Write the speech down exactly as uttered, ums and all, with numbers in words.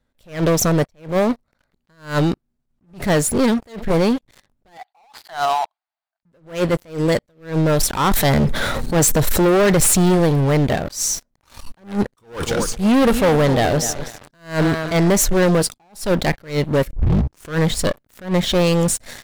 candles on the table, um, because, you know, they're pretty, but also the way that they lit the room most often was the floor-to-ceiling windows. Um, Gorgeous. Beautiful windows. Um, and this room was also decorated with furnish- furnishings